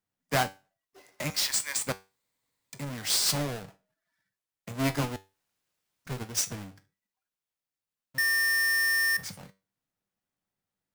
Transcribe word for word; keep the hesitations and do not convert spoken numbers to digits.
that anxiousness that's in your soul. And you go, go to this thing. Let's fight.